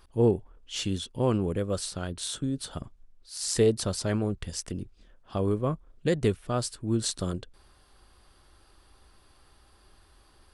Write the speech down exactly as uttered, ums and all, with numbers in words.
Oh, she's on whatever side suits her, said Sir Simon testily. However, let the first will stand.